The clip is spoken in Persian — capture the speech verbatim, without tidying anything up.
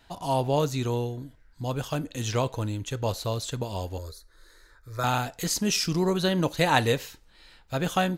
آوازی رو ما بخوایم اجرا کنیم، چه با ساز چه با آواز، و اسم شروع رو بذاریم نقطه الف و بخوایم